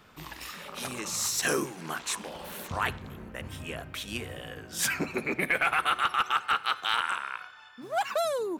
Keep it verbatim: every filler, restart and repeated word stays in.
He is so much more frightening than he appears. Woohoo!